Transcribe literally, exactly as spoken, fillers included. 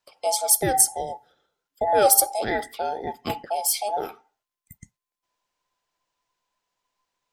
is responsible for most of the output of Equus Humor.